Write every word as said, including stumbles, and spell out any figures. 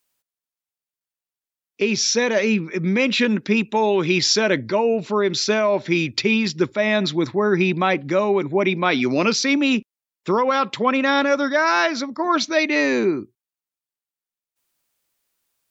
He said he mentioned people. He set a goal for himself. He teased the fans with where he might go and what he might. You want to see me throw out twenty-nine other guys? Of course they do.